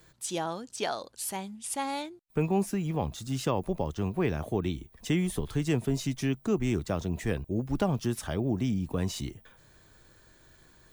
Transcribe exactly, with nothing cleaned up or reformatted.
九九三三。本公司以往之绩效不保证未来获利，且与所推荐分析之个别有价证券无不当之财务利益关系。